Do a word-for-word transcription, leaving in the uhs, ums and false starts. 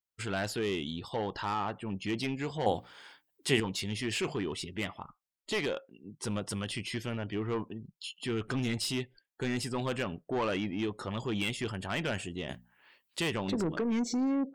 十来岁以后，他这种绝经之后，这种情绪是会有些变化。这个怎么怎么去区分呢？比如说，就是更年期、更年期综合症过了，有可能会延续很长一段时间。这种这个更年期